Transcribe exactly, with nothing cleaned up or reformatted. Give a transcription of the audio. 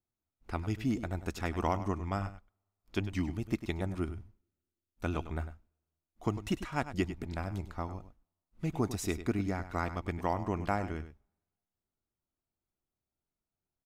ทำให้พี่อนันตชัยร้อนรนมากจนอยู่ไม่ติดอย่างนั้นหรือตลกนะคนที่ธาตุเย็นเป็นน้ำอย่างเขาไม่ควรจะเสียกริยากลายมาเป็นร้อนรนได้เลย